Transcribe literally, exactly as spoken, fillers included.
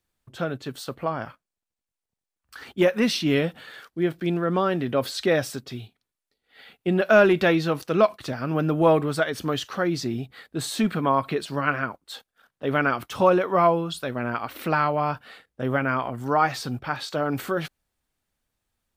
alternative supplier. Yet this year we have been reminded of scarcity. In the early days of the lockdown, when the world was at its most crazy, the supermarkets ran out. They ran out of toilet rolls, they ran out of flour, they ran out of rice and pasta, and for